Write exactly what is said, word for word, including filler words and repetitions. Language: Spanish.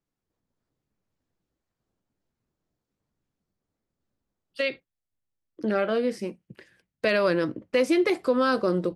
Sí, la verdad que sí. Pero bueno, ¿te sientes cómoda con tu